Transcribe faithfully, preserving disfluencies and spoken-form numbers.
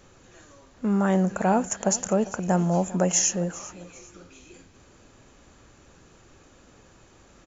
майнкрафт постройка домов больших